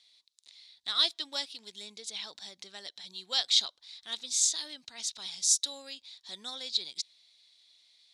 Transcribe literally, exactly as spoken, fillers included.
Now, I've been working with Linda to help her develop her new workshop, and I've been so impressed by her story, her knowledge and experience.